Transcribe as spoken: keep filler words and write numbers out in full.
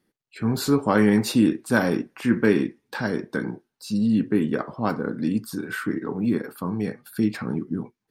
琼斯还原器在制备钛等极易被氧化的离子水溶液方面非常有用。